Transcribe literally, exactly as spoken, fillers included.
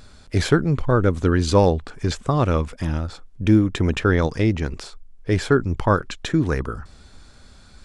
A certain part of the result is thought of as due to material agents, a certain part to labor.